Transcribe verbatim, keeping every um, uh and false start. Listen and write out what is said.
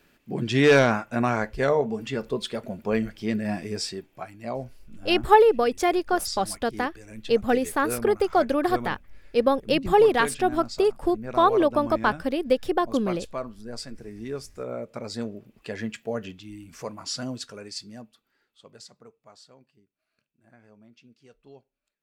Bom dia, Ana Raquel, bom dia a todos que acompanham aqui, né, esse painel. एभଳି ବୈଚାରିକ ସ୍ପଷ୍ଟତା, ଏଭଳି ସାଂସ୍କୃତିକ ଦୃଢ଼ତା ଏବଂ ଏଭଳି ରାଷ୍ଟ୍ରଭକ୍ତି ଖୁବ୍ କମ୍ ଲୋକଙ୍କ ପାଖରେ ଦେଖିବାକୁ ମିଳେ।